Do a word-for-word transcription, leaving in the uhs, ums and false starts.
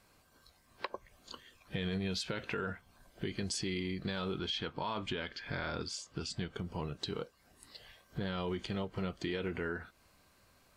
And in the inspector, we can see now that the ship object has this new component to it. Now we can open up the editor